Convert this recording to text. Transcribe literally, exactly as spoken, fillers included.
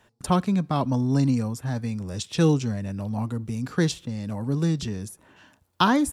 talking about millennials having less children and no longer being Christian or religious, I